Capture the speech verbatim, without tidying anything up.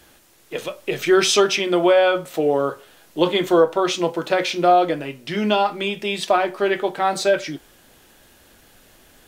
If, if you're searching the web for looking for a personal protection dog and they do not meet these five critical concepts, you